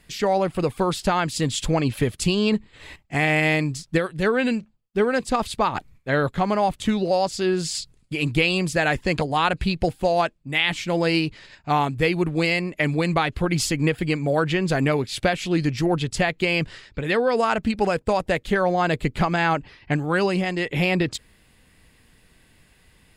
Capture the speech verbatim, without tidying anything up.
Charlotte for the first time since twenty fifteen, and they're they're in they're in a tough spot. They're coming off two losses in games that I think a lot of people thought nationally um, they would win and win by pretty significant margins. I know especially the Georgia Tech game, but there were a lot of people that thought that Carolina could come out and really hand it hand it.